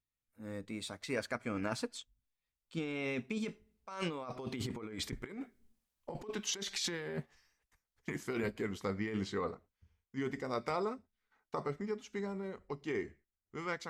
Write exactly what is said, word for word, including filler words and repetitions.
ε, της αξίας κάποιων assets και πήγε πάνω από ό,τι είχε υπολογιστεί πριν, οπότε τους έσκησε περιθώρια κέρδους, τα διέλυσε όλα. Διότι κατά τα άλλα τα παιχνίδια τους πήγανε ok. Βέβαια